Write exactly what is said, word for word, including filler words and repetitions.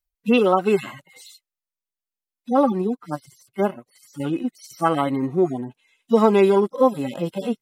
Hillaviehätys. Talon jokaisessa kerroksessa oli yksi salainen huone, johon ei ollut ovia eikä ikkunoita.